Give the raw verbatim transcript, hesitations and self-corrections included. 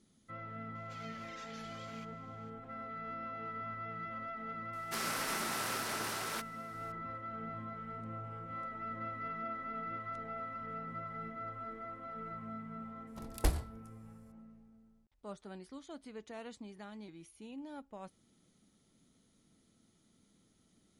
Poštovani slušalci, večerašnje izdanje Visina po...